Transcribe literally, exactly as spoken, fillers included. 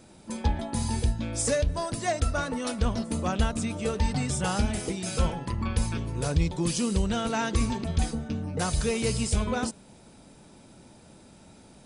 C'est bon Dieu bagnon dans fanatique yo di design vivant. La nuit qu'au jour nous dans la vie, n'a créé qui sont pas